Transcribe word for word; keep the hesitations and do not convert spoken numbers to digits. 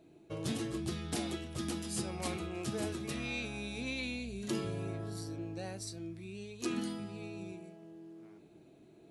Someone who believes, and that's in me.